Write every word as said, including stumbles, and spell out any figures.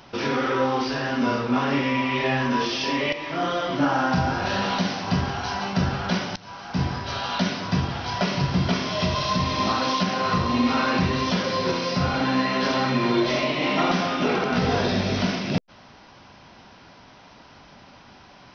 The girls and the money and the shame of life. My shadow mind is just a sign of your game of life.